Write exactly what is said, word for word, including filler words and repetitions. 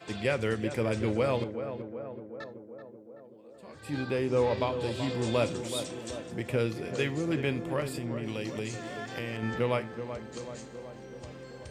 together because I do well. Talk to you today though about the Hebrew letters because they've really been pressing me lately, and they're like, they're like, they're like, they're like